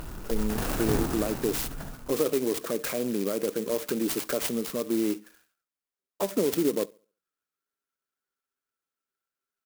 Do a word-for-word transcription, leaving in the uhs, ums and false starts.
really like this. Also, I think it was quite timely, right? I think often these discussions, it's not really, often it was really about